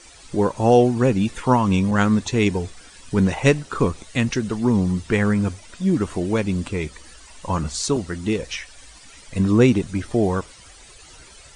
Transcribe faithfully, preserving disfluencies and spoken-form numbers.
were already thronging round the table when the head cook entered the room bearing a beautiful wedding cake on a silver dish, and laid it before